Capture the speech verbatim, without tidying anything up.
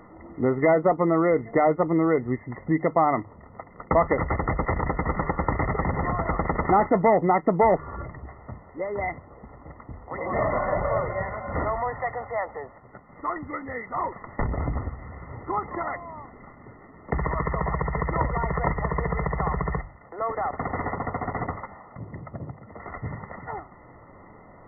There's guys up on the ridge. Guys up on the ridge. We should sneak up on them. Fuck it. Knock the bolt. Knock the bolt. Yeah, yeah. No more second chances. Stun grenade out. Contact. Load up.